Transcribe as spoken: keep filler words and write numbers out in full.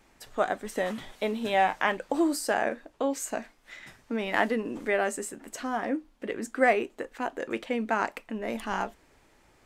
to put everything in here. And also, also, I mean, I didn't realise this at the time, but it was great, the fact that we came back and they have